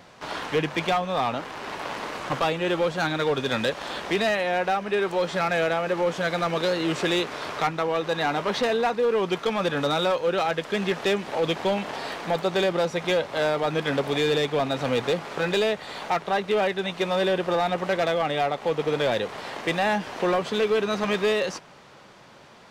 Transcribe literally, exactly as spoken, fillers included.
ഘടിപ്പിക്കാവുന്നതാണ്. അപ്പോൾ അതിൻ്റെ ഒരു പോർഷൻ അങ്ങനെ കൊടുത്തിട്ടുണ്ട്. പിന്നെ ഏഴാമിൻ്റെ ഒരു പോർഷനാണ്. ഏഴാമിൻ്റെ പോർഷനൊക്കെ നമുക്ക് യൂഷ്വലി കണ്ട പോലെ തന്നെയാണ്. പക്ഷേ എല്ലാത്തിനും ഒരു ഒതുക്കം വന്നിട്ടുണ്ട്. നല്ല ഒരു അടുക്കും ചിട്ടയും ഒതുക്കവും മൊത്തത്തിൽ ബ്രസയ്ക്ക് വന്നിട്ടുണ്ട് പുതിയതിലേക്ക് വന്ന സമയത്ത്. ഫ്രണ്ടിൽ അട്രാക്റ്റീവായിട്ട് നിൽക്കുന്നതിൽ ഒരു പ്രധാനപ്പെട്ട ഘടകമാണ് ഈ അടക്കം ഒതുക്കത്തിൻ്റെ കാര്യം. പിന്നെ ഫുൾ ഓപ്ഷനിലേക്ക് വരുന്ന സമയത്ത്